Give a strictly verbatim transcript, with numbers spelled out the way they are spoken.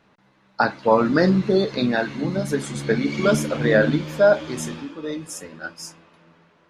Actualmente en algunas de sus películas realiza ese tipo de escenas.